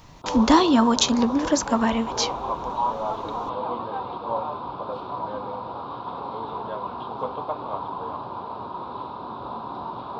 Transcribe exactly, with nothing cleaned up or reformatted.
Да, я очень люблю разговаривать.